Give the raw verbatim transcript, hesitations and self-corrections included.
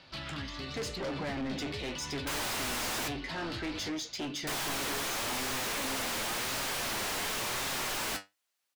program educates devotees to become preachers, teachers, leaders,